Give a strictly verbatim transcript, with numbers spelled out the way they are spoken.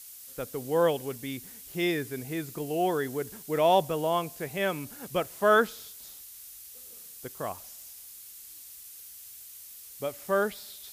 that the world would be His and His glory would, would all belong to Him. But first, the cross. But first,